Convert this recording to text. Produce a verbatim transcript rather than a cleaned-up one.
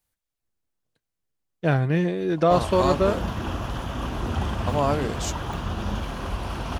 Yani daha Ama sonra abi da ama abi şu-